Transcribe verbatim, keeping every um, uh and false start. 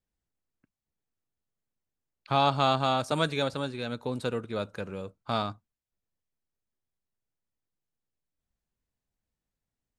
हाँ हाँ हाँ, समझ गया, मैं समझ गया, मैं कौन सा रोड की बात कर रहे हो, हाँ।